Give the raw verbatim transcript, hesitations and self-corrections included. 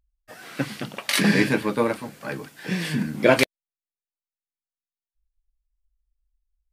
¿Me dice el fotógrafo? Ahí voy. Gracias.